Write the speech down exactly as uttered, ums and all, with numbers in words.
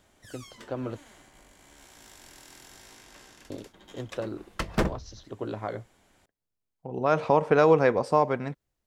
ممكن تكمل انت المؤسس لكل حاجة. والله الحوار في الاول هيبقى صعب ان انت